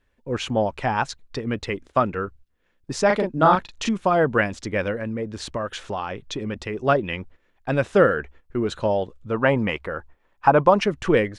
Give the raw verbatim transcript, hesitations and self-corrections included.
or small cask, to imitate thunder. The second knocked two firebrands together and made the sparks fly, to imitate lightning. And the third, who was called the Rainmaker, had a bunch of twigs